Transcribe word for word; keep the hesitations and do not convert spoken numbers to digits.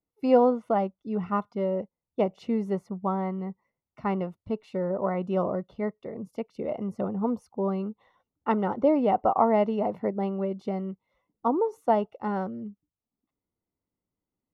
feels like you have to, yeah, choose this one kind of picture or ideal or character and stick to it. And so in homeschooling, I'm not there yet, but already I've heard language and almost like um